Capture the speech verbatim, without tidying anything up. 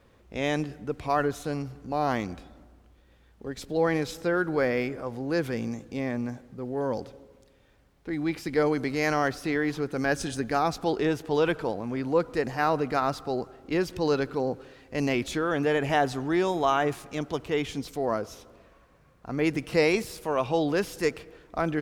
and the partisan mind. We're exploring his third way of living in the world. Three weeks ago, we began our series with the message, The Gospel is Political, and we looked at how the gospel is political in nature and that it has real-life implications for us. I made the case for a holistic understanding